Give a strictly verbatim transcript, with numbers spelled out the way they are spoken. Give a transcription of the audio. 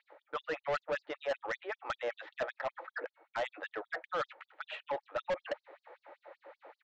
Building Northwest Indiana Radio. My name is Kevin Comfort. I am the Director of Professional Development.